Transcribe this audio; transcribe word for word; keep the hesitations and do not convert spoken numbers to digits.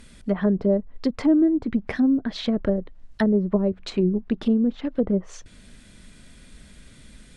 The hunter determined to become a shepherd, and his wife too became a shepherdess.